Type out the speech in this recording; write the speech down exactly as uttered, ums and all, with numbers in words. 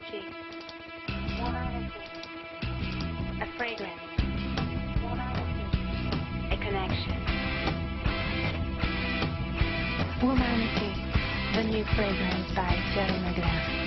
cheek, one on the cheek, a fragrance, one on the cheek, a connection. Woman on the Cheek, the new fragrance by Jerry Mugler.